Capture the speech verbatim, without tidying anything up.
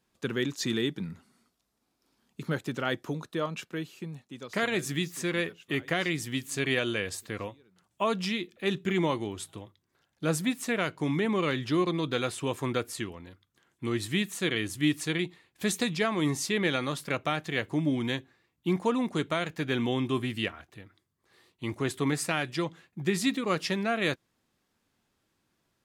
der Welt sie leben. Ich möchte drei Punkte ansprechen, die das... Care svizzere e cari svizzeri all'estero, oggi è il primo agosto. La Svizzera commemora il giorno della sua fondazione. Noi svizzere e svizzeri festeggiamo insieme la nostra patria comune in qualunque parte del mondo viviate. In questo messaggio desidero accennare a